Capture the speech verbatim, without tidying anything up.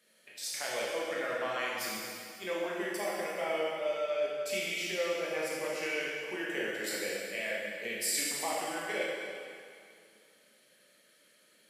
and just kind of like open our minds. And, you know, we're here talking about a T V show that has a bunch of queer characters in it, and it's super popular and good.